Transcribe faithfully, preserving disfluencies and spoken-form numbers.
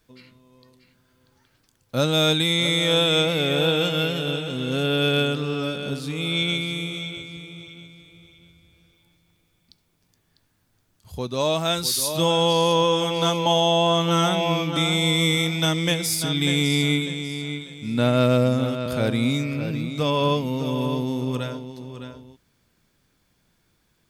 العلي العظیم. خدا هست و نمانندی، نه مثلی نه قرین دارد.